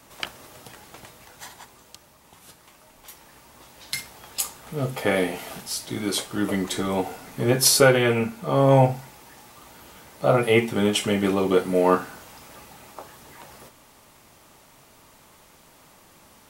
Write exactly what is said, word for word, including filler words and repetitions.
Okay, let's do this grooving tool, and it's set in, oh, about an eighth of an inch, maybe a little bit more.